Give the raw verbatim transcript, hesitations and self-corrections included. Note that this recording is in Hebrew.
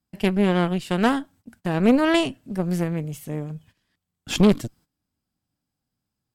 כבירה ראשונה, תאמינו לי, גם זה מניסיון. שנית.